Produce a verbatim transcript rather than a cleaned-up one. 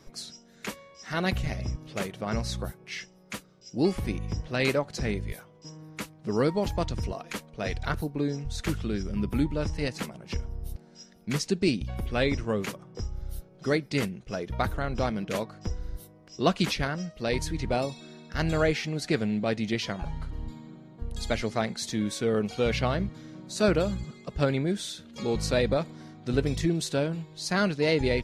Hannah Kay played Vinyl Scratch. Wolfie played Octavia. The Robot Butterfly played Applebloom, Scootaloo and the Blue Blood Theatre Manager. Mister B played Rover. Great Din played background Diamond Dog. Lucky Chan played Sweetie Belle, and narration was given by D J Shamrock. Special thanks to Søren Flersheim, Soda, A Pony Moose, Lord Sabre, The Living Tombstone, Sound of the Aviator,